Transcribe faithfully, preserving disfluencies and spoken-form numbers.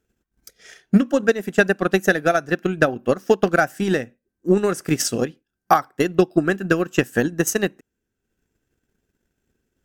Nu pot beneficia de protecția legală a dreptului de autor fotografiile unor scrisori, acte, documente de orice fel, desenete